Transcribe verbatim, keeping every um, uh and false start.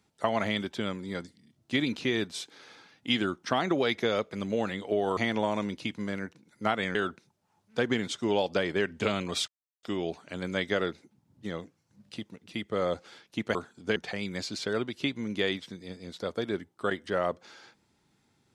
I want to hand it to them. You know, getting kids either trying to wake up in the morning or handle on them and keep them in, not in there. They've been in school all day. They're done with school, and then they got to, you know, keep keep uh keep their entertained necessarily, but keep them engaged and, and stuff. They did a great job.